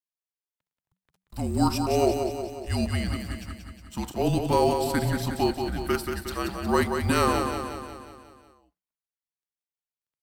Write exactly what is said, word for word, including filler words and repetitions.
The war's over. You'll be in the future. So it's all about setting yourself up and investing your time right now.